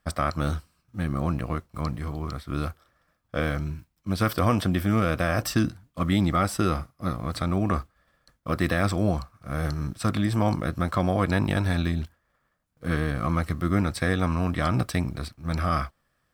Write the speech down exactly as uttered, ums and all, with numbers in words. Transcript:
at starte med, med, med ondt i ryggen, ondt i hovedet osv. Øhm, men så efterhånden, som de finder ud af, at der er tid, og vi egentlig bare sidder og, og tager noter, og det er deres ord, øhm, så er det ligesom om, at man kommer over i den anden hjernehalvdel, øh, og man kan begynde at tale om nogle af de andre ting, der man har.